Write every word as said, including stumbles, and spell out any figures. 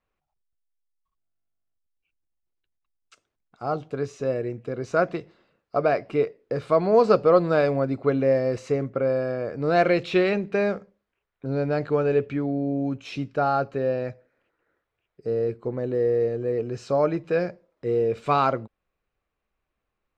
Altre serie interessanti, vabbè, che è famosa, però non è una di quelle sempre, non è recente, non è neanche una delle più citate eh, come le, le- le solite. E Fargo,